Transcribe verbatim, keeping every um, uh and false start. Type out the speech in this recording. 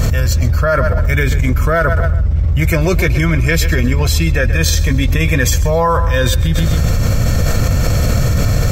is incredible. It is incredible. You can look at human history and you will see that this can be taken as far as people